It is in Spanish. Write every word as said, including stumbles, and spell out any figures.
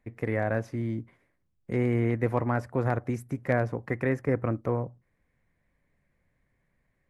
crear así eh, de formas cosas artísticas o qué crees que de pronto